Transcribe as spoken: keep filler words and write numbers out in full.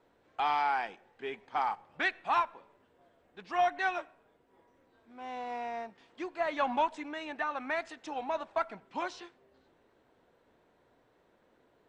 All right, Big Papa. Big Papa? The drug dealer? Man, you gave your multi-million dollar mansion to a motherfucking pusher?